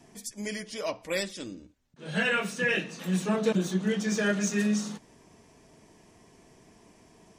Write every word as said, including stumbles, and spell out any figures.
military operation. The head of state instructed the security services